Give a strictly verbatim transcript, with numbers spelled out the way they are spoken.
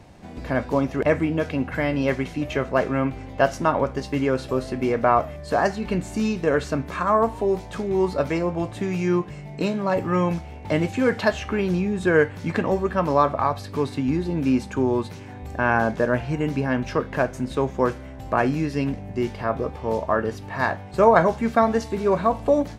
kind of going through every nook and cranny, every feature of Lightroom. That's not what this video is supposed to be about. So as you can see, there are some powerful tools available to you in Lightroom, and if you're a touchscreen user, you can overcome a lot of obstacles to using these tools uh, that are hidden behind shortcuts and so forth by using the Tablet Pro Artist Pad. So I hope you found this video helpful.